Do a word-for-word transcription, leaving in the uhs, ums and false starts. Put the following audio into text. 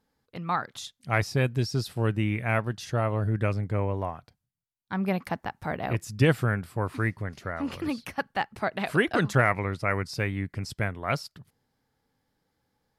in March. I said this is for the average traveler who doesn't go a lot. I'm going to cut that part out. It's different for frequent travelers. I'm going to cut that part out. Frequent oh. travelers, I would say you can spend less.